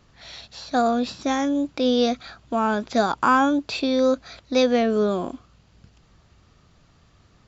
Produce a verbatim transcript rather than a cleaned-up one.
So Sandy went on to the living room.